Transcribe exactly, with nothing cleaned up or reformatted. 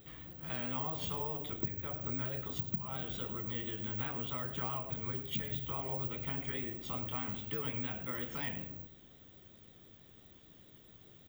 and also to pick up the medical supplies that were needed, and that was our job, and we chased all over the country, sometimes doing that very thing.